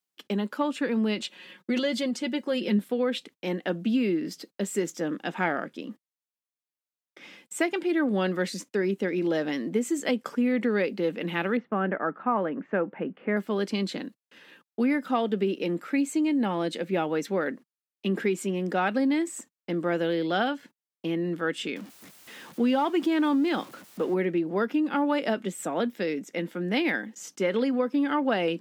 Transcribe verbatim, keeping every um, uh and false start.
in a culture in which religion typically enforced and abused a system of hierarchy. Second Peter one, verses three through eleven. This is a clear directive in how to respond to our calling, so pay careful attention. We are called to be increasing in knowledge of Yahweh's word, increasing in godliness, in brotherly love, and in virtue. We all began on milk, but we're to be working our way up to solid foods, and from there, steadily working our way